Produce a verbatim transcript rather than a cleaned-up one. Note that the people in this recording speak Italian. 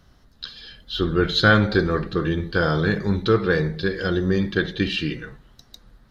Sul versante nord-orientale un torrente alimenta il Ticino.